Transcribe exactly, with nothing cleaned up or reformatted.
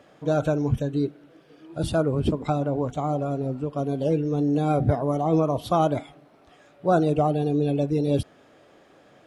هداة المهتدين. أسأله سبحانه وتعالى أن يرزقنا العلم النافع والعمل الصالح، وأن يجعلنا من الذين يستمعون